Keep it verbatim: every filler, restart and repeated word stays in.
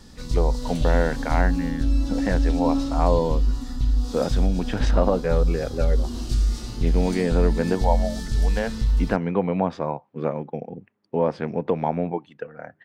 Lo, comprar carne, hacemos asados, hacemos mucho asado acá, la, la verdad. Y es como que de repente jugamos un lunes y también comemos asado, o sea, o, como- o hacemos, o tomamos un poquito, ¿verdad?